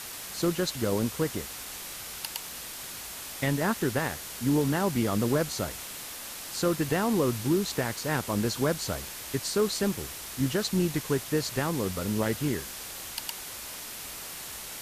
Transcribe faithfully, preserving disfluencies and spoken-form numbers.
So just go and click it. And after that, you will now be on the website. So to download BlueStacks app on this website, it's so simple. You just need to click this download button right here.